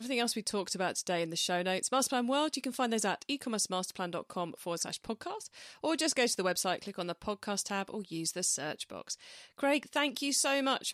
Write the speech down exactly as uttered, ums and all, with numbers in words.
Everything else we talked about today in the show notes. Masterplan World, you can find those at ecommercemasterplan.com forward slash podcast, or just go to the website, click on the podcast tab, or use the search box. Craig, thank you so much